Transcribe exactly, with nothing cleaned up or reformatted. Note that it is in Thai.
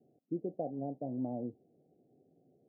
ที่จะจัดงานแต่งใหม่